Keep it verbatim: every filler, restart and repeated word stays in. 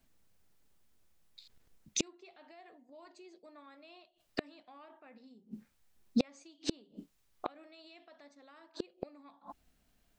क्योंकि अगर वो चीज़ उन्होंने कहीं और पढ़ी या सीखी और उन्हें ये पता चला कि उन्हों